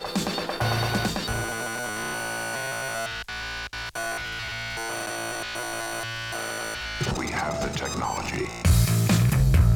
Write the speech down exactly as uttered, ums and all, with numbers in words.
We have the technology.